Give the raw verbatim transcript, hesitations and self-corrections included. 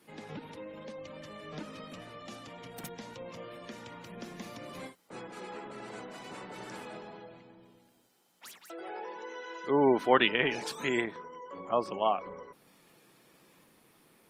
Ooh, forty-eight X P. That was a lot.